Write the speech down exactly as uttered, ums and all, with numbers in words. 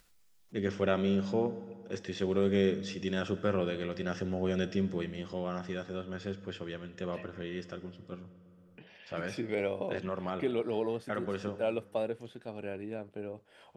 de que fuera mi hijo, estoy seguro de que si tiene a su perro, de que lo tiene hace un mogollón de tiempo y mi hijo ha nacido hace dos meses, pues obviamente va a preferir estar con su perro, Sí, ¿sabes? Es pero que normal. lo- luego, luego si, Claro, te- por si se eso, enteran los padres, pues se cabrearían. Pero,